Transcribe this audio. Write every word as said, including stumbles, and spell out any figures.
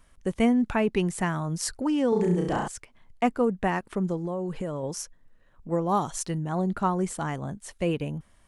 The thin piping sounds squealed in the dusk, echoed back from the low hills, were lost in melancholy silence, fading.